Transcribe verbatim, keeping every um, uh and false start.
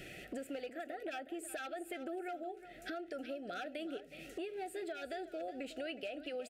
जिसमें लिखा था राखी सावंत से दूर रहो, हम तुम्हें मार देंगे। ये मैसेज आदिल को बिश्नोई गैंग की ओर